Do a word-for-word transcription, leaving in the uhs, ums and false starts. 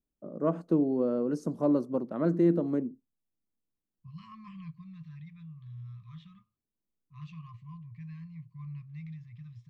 رحت و... ولسه مخلص برضه. عملت ايه؟ طمني. والله يا عم احنا كنا تقريبا آه، عشرة عشر افراد وكده يعني، وكنا بنجري زي كده في